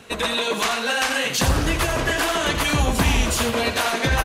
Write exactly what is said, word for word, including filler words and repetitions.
दिल वाला रे